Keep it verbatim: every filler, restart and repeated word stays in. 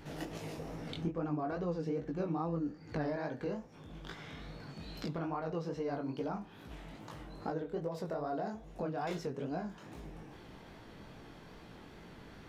இப்போ நம்ம அடை தோசை செய்கிறதுக்கு மாவு தயாராக இருக்குது. இப்போ நம்ம அடை தோசை செய்ய ஆரம்பிக்கலாம். அதற்கு தோசை தவாவில் கொஞ்சம் ஆயில் சேர்த்துருங்க.